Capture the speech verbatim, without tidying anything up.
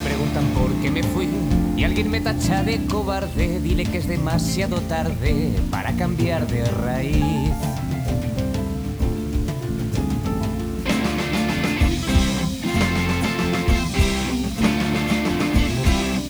Preguntan por qué me fui y alguien me tacha de cobarde. Dile que es demasiado tarde para cambiar de raíz.